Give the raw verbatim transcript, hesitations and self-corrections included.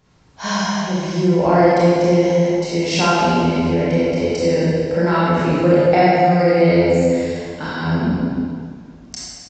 If you are addicted to shopping, if you're addicted to pornography, whatever it is, um,